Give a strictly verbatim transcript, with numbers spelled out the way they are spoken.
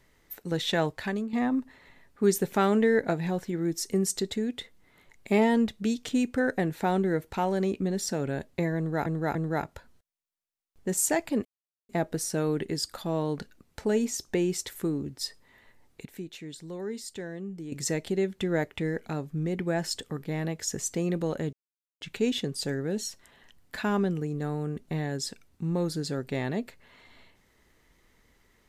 Lachelle Cunningham, who is the founder of Healthy Roots Institute, and beekeeper and founder of Pollinate Minnesota, Erin Rupp. The second episode is called Place-Based Foods. It features Lori Stern, the executive director of Midwest Organic Sustainable Education Service, commonly known as Moses Organic,